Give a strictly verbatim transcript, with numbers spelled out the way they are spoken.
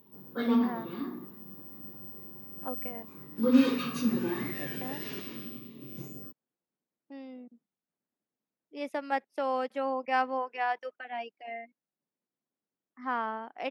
हाँ। 올라갑니다. ओके। 문을 닫힙니다. ठीक है। हुँ। ये सब मत सोच, जो हो गया वो हो गया, तू पढ़ाई कर। हाँ,